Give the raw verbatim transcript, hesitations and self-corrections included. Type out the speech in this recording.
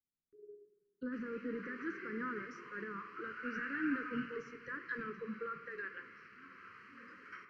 Les autoritats espanyoles, però, l'acusaren de complicitat en el complot de Garraf.